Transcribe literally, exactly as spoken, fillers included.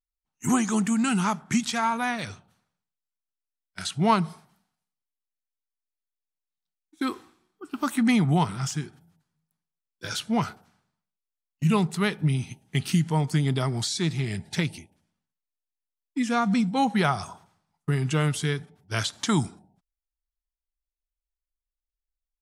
You ain't gonna do nothing. I'll beat y'all ass. That's one. He said, what the fuck you mean one? I said, that's one. You don't threaten me and keep on thinking that I'm gonna sit here and take it. He said, I'll beat both of y'all. Friend Germ said, that's two.